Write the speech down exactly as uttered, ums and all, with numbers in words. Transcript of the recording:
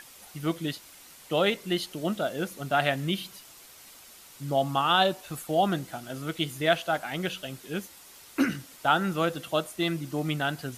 die wirklich deutlich drunter ist und daher nicht normal performen kann, also wirklich sehr stark eingeschränkt ist, dann sollte trotzdem die dominante